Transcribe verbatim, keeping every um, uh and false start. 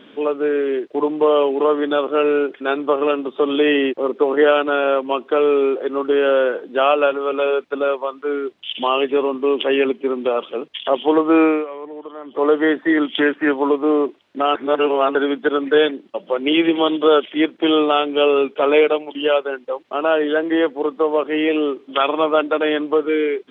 அல்லது குடும்ப உறவினர்கள், நண்பர்கள் என்று சொல்லி ஒரு தொகையான மக்கள் என்னுடைய ஜாழ் அலுவலகத்துல வந்து மகஜர் ஒன்று கையெழுத்திருந்தார்கள். அப்பொழுது அவர்களோடு நான் தொலைபேசியில் பேசிய பொழுது நான் அறிவித்திருந்தேன், அப்ப நீதிமன்ற தீர்ப்பில் நாங்கள் தலையிட முடியாது என்றும், ஆனால் இலங்கையை பொறுத்த வகையில் மரண தண்டனை என்பது